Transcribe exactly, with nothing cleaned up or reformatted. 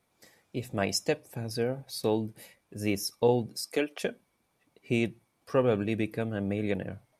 If my stepfather sold this old sculpture, he'd probably become a millionaire.